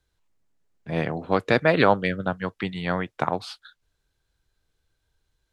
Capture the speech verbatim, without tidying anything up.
É, o Hot é melhor mesmo, na minha opinião e tal.